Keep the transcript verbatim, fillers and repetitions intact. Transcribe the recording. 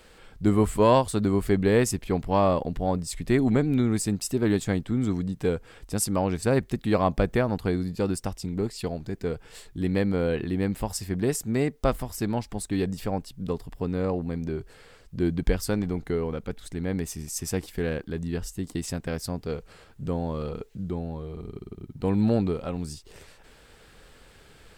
de vos forces, de vos faiblesses, et puis on pourra, on pourra en discuter, ou même nous laisser une petite évaluation iTunes où vous dites euh, tiens c'est marrant j'ai fait ça, et peut-être qu'il y aura un pattern entre les auditeurs de Starting Blocks qui auront peut-être euh, les, mêmes, euh, les mêmes forces et faiblesses, mais pas forcément. Je pense qu'il y a différents types d'entrepreneurs ou même de, de, de personnes, et donc euh, on n'a pas tous les mêmes, et c'est, c'est ça qui fait la, la diversité qui est si intéressante euh, dans, euh, dans, euh, dans le monde. Allons-y.